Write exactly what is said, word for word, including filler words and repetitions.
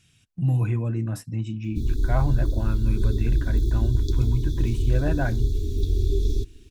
morreu ali no acidente de, de carro, né, com a noiva dele, cara. Então foi muito triste, e é verdade.